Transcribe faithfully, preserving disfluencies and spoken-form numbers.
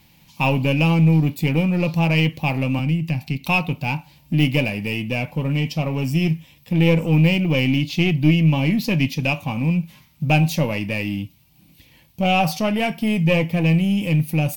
او د لا نورو څېړنو لپاره یې پارلماني تحقیقاتو ته لیږلی دی. د کورنۍ چارو وزیر کلیر اونیل ویلي چې دوی مایوسه دي چې دا قانون بند شوی دی. په استرالیا کې د کلني انفلاسیون